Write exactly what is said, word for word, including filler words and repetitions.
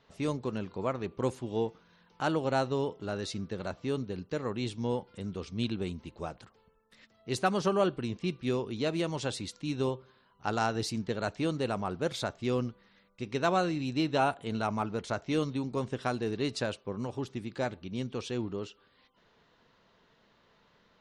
con el cobarde prófugo ha logrado la desintegración del terrorismo en dos mil veinticuatro. Estamos solo al principio y ya habíamos asistido a la desintegración de la malversación, que quedaba dividida en la malversación de un concejal de derechas por no justificar quinientos euros